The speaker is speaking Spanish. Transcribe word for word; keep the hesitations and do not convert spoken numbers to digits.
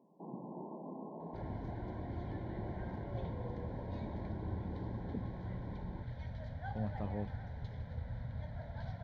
¿Cómo estás vos?